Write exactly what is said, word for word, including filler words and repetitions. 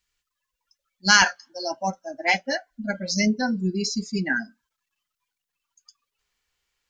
L'arc de la porta dreta representa el judici final.